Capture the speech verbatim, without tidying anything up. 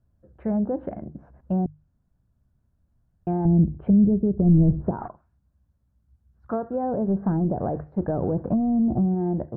transitions and, and changes within yourself. Scorpio is a sign that likes to go within and